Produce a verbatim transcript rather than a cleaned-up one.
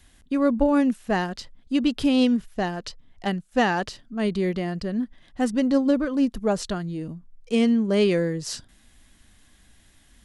You were born fat, you became fat, and fat, my dear Danton, has been deliberately thrust on you, in layers.